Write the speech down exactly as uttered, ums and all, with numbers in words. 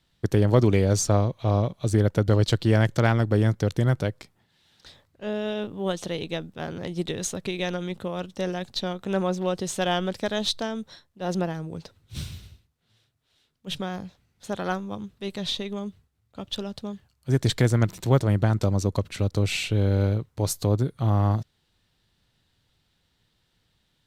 hogy te ilyen vadul élsz a, a, az életedben, vagy csak ilyenek találnak be, ilyen történetek? Ö, volt régebben egy időszak, igen, amikor tényleg csak nem az volt, hogy szerelmet kerestem, de az már elmúlt. Most már szerelem van, békesség van, kapcsolat van. Azért is kérdezem, mert itt volt valami bántalmazó kapcsolatos ö, posztod. A...